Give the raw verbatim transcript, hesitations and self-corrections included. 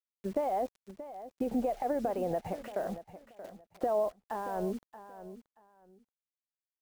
this, this, you can get everybody in the picture. So um, um,